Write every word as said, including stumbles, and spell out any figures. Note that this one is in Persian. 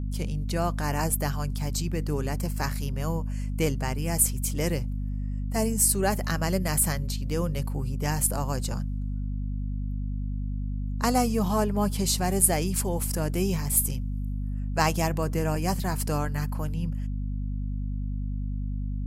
که اینجا غرض دهانکجی به دولت فخیمه و دلبری از هیتلره. در این صورت عمل نسنجیده و نکوهیده است آقا جان. علیه حال ما کشور ضعیف و افتاده‌ای هستیم و اگر با درایت رفتار نکنیم